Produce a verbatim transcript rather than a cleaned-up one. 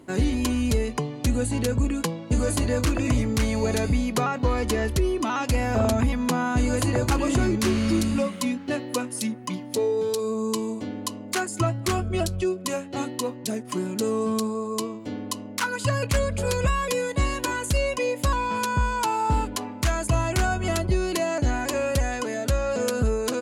You go see the good, you go see the good in me. Whether be bad boy, just be my girl or him, man. You go see the good. I go show you to love you never see before. Just like Romeo and Juliet, I go die for your love. I go show you true, true love you never see before. Just like Romeo and Juliet, I go die for your love.